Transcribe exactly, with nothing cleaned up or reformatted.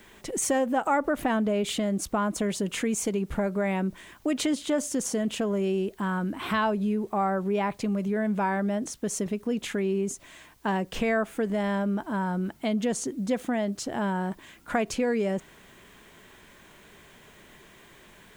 So the Arbor Foundation sponsors a Tree City program, which is just essentially um, how you are reacting with your environment, specifically trees, uh, care for them, um, and just different uh, criteria.